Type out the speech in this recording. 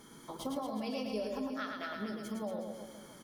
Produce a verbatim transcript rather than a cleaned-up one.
สองชั่วโมงไม่เรียกเยอะถ้ามึงอาบน้ำหนึ่งชั่วโมง